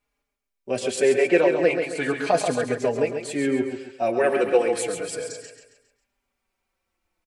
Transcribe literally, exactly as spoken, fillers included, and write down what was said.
Let's just say they get a link, so your customer gets a link to uh, wherever the billing service is.